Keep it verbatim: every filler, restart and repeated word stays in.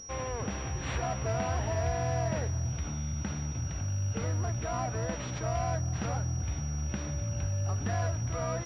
Shop ahead in my garbage truck, truck. I'm never throwing